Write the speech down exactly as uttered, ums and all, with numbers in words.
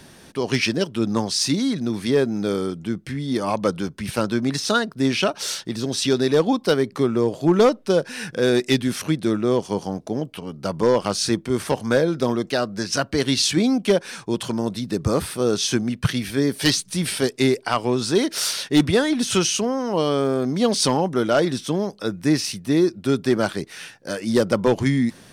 Originaires de Nancy, ils nous viennent depuis, ah bah depuis fin deux mille cinq déjà. Ils ont sillonné les routes avec leur roulotte euh, et du fruit de leur rencontre, d'abord assez peu formelle dans le cadre des apériswing, autrement dit des bofs euh, semi-privés, festifs et arrosés. Eh bien, ils se sont euh, mis ensemble, là, ils ont décidé de démarrer. Euh, il y a d'abord eu